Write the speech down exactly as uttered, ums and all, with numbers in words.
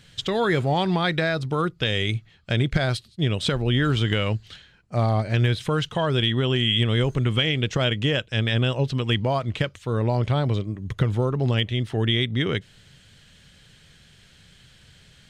Story of on my dad's birthday, and he passed, you know, several years ago. Uh, and his first car that he really, you know, he opened a vein to try to get and, and ultimately bought and kept for a long time was a convertible nineteen forty-eight Buick.